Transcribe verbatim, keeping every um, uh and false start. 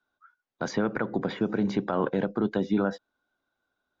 La seva preocupació principal era protegir les